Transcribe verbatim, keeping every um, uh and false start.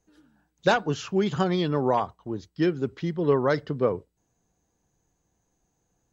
That was Sweet Honey in the Rock with Give the People the Right to Vote.